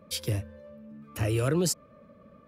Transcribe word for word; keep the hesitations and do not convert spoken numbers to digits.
ishga tayyormisiz?